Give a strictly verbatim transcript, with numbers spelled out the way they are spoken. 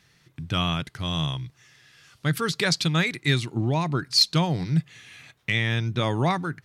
dot com. My first guest tonight is Robert Stone. And uh, Robert